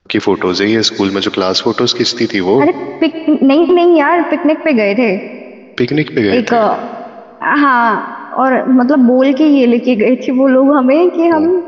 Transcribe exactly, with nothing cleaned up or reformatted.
की फोटोज है ये, स्कूल में जो क्लास फोटोज खींचती थी वो? अरे पिक नहीं नहीं यार, पिकनिक पे गए थे। पिकनिक पे गए एक थे? हाँ, और मतलब बोल के ये लेके गए थे वो लोग हमें कि हम